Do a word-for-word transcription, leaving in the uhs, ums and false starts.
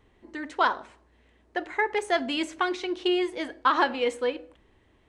through twelve. The purpose of these function keys is obviously